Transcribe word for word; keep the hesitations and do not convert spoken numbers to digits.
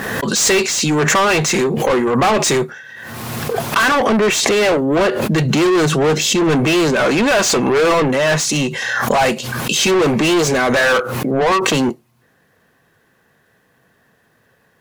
the six, you were trying to, or you were about to. I don't understand what the deal is with human beings now. You got some real nasty, like, human beings now that are working